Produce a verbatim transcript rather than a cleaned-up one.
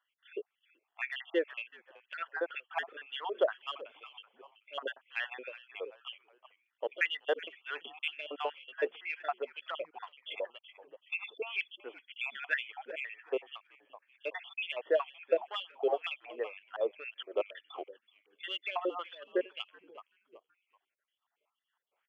现在当人们开始扭转他们的时候，他们才能够有。我对你的品德经当中的计划是不断往前的，所以是停留在一个人身上。而且要这样在万国万民的才是主的本土，因为教会是要增长。